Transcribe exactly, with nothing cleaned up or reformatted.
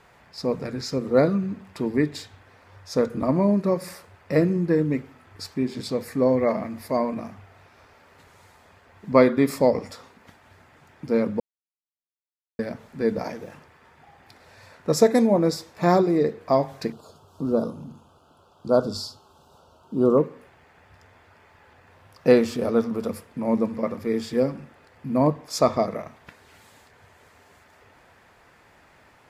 So there is a realm to which certain amount of endemic species of flora and fauna, by default, they are born there, they die there. The second one is Palearctic realm. That is Europe, Asia, a little bit of northern part of Asia, North Sahara.